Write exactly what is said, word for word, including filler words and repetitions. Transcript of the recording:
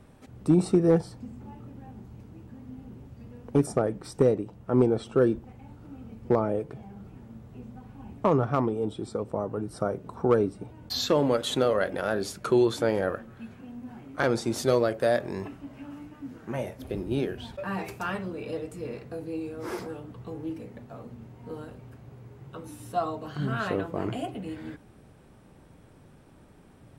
Do you see this? It's like steady. I mean a straight, like, I don't know how many inches so far, but it's like crazy. So much snow right now. That is the coolest thing ever. I haven't seen snow like that in, man, it's been years. I finally edited a video from a week ago. Look, I'm so behind on my editing.